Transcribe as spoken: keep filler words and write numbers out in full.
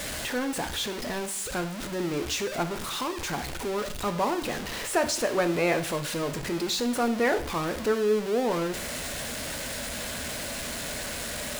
transaction as of the nature of a contract or a bargain, such that when they have fulfilled the conditions on their part, the reward